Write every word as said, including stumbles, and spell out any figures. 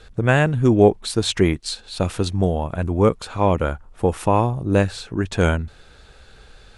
The man who walks the streets suffers more and works harder for far less return.